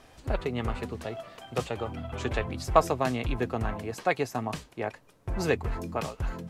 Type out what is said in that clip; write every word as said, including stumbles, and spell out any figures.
Raczej nie ma się tutaj do czego przyczepić. Spasowanie i wykonanie jest takie samo jak w zwykłych Corollach.